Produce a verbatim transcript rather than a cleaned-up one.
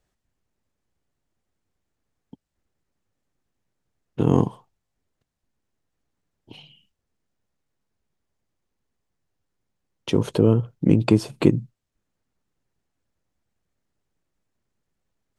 اه. شفت بقى مين كسب كده؟